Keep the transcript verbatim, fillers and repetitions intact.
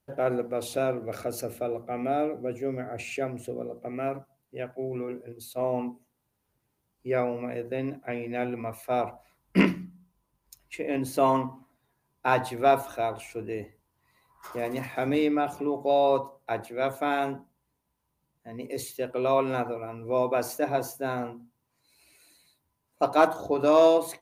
البصر وخسف القمر وجمع الشمس والقمر يقول الإنسان يومئذ أين المفر. چه انسان اجوف خلق شده، یعنی همه مخلوقات اجوفند، یعنی استقلال ندارن، وابسته هستند. فقط خداست